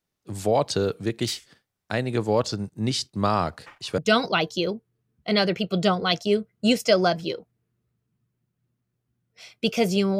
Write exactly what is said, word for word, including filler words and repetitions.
Worte, wirklich einige Worte nicht mag. Ich don't like you and other people don't like you, you still love you. Because you